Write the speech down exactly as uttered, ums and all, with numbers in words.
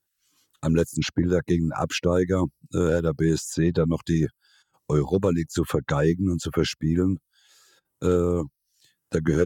am letzten Spieltag gegen den Absteiger, äh, Hertha B S C, dann noch die Europa League zu vergeigen und zu verspielen. Äh, da gehört